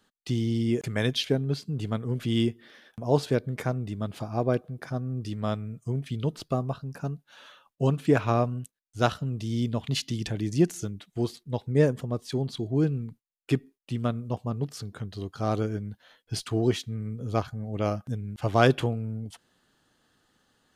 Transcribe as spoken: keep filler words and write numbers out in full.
die gemanagt werden müssen, die man irgendwie auswerten kann, die man verarbeiten kann, die man irgendwie nutzbar machen kann. Und wir haben Sachen, die noch nicht digitalisiert sind, wo es noch mehr Informationen zu holen gibt, die man nochmal nutzen könnte, so gerade in historischen Sachen oder in Verwaltungen.